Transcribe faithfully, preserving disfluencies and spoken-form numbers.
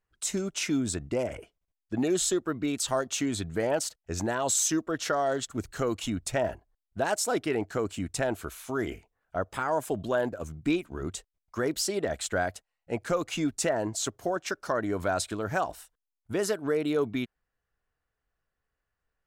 two chews a day. The new Super Beats Heart Chews Advanced is now supercharged with C O Q ten. That's like getting C O Q ten for free. Our powerful blend of beetroot, grapeseed extract, and C O Q ten supports your cardiovascular health. Visit Radio Beat.